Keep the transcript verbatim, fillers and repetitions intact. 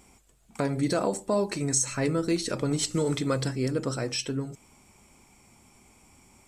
Beim Wiederaufbau ging es Heimerich aber nicht nur um die materielle Bereitstellung.